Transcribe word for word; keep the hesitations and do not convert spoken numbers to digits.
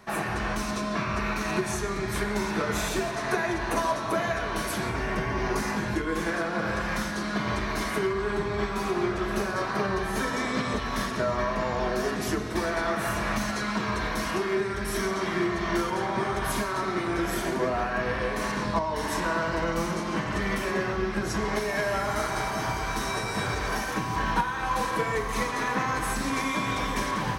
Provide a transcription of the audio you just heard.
Listen to the shit they pump out. Your hair filling with apathy. Now it's your breath. Wait until you know time is right. All time, the end is near. How they cannot see